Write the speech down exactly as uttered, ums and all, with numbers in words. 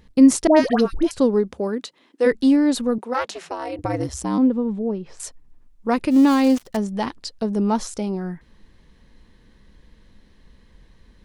Instead of a pistol report, their ears were gratified by the sound of a voice, recognized as that of the mustanger.